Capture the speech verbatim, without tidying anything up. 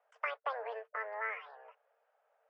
Spy Penguins Online.